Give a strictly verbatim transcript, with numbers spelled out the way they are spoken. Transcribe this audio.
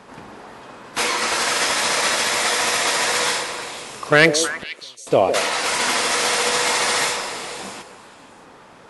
Cranks start.